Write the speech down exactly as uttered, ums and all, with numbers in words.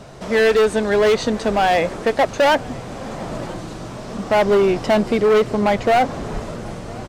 Here it is in relation to my pickup truck. I'm probably ten feet away from my truck.